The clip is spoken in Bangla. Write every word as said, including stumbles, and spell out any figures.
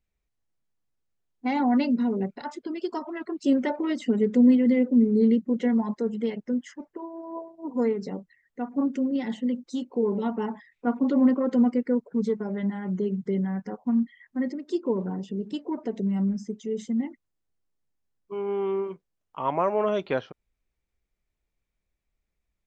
হ্যাঁ, অনেক ভালো লাগতো। আচ্ছা, তুমি কি কখনো এরকম চিন্তা করেছো যে তুমি যদি এরকম লিলিপুটের মতো যদি একদম ছোট হয়ে যাও, তখন তুমি আসলে কি করবা? বা তখন তো মনে করো তোমাকে কেউ খুঁজে পাবে না, দেখবে না, তখন মানে তুমি কি করবা, আসলে কি করতে তুমি এমন সিচুয়েশনে? উম আমার মনে হয় কি আসলে